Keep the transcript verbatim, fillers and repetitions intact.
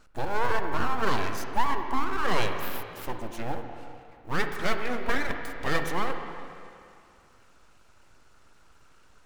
Four miles, four miles, said the Jew. Where can you wait, Banter?